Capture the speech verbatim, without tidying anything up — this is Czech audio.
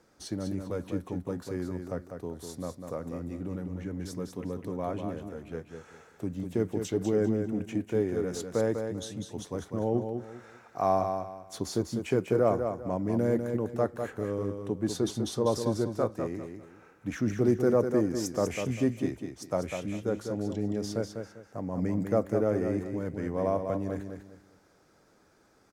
si na nich léčit komplexy, no, tak to snad ani nikdo nemůže myslet tohleto vážně. Takže to dítě potřebuje mít určitý respekt, musí poslechnout. A co se týče teda maminek, no tak to by se musela si zeptat jich. Když už byly teda ty starší děti, starší, tak samozřejmě se ta maminka, teda jejich moje bývalá paní, nech,